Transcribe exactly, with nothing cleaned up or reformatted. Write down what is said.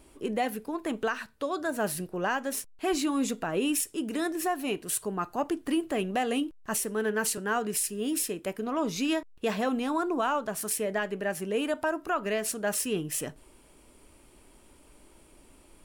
e deve contemplar todas as vinculadas, regiões do país e grandes eventos como a COP trinta em Belém, a Semana Nacional de Ciência e Tecnologia e a reunião anual da Sociedade Brasileira para o Progresso da Ciência.